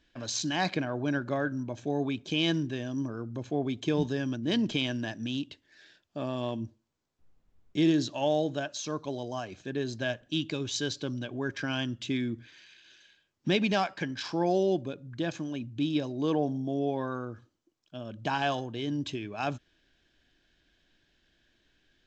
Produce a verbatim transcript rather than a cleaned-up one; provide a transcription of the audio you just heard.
have a snack in our winter garden before we can them or before we kill them and then can that meat. Um, it is all that circle of life. It is that ecosystem that we're trying to maybe not control, but definitely be a little more uh, dialed into. I've